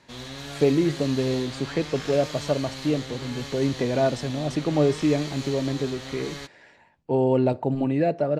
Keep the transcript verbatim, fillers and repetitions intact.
feliz, donde el sujeto pueda pasar más tiempo, donde puede integrarse, ¿no? Así como decían antiguamente de que o la comunidad habrá